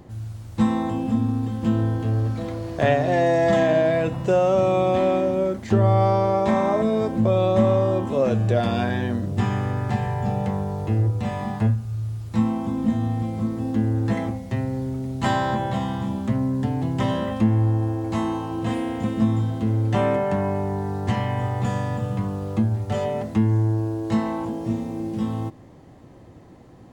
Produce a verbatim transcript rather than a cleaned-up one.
At the drop of a dime,